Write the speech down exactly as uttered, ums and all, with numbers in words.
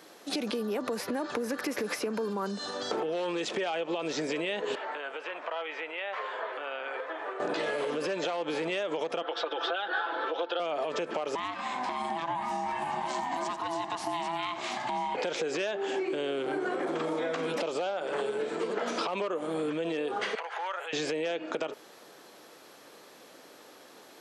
Ергене босна пызык тислексен болман. Он испе айыпланышынзене, візен правизене, візен жалбызене, вғытра бұқса тұқса, вғытра аутет парзы. Тершлезе, тарза, хамыр, мені прокурор жизене кадар.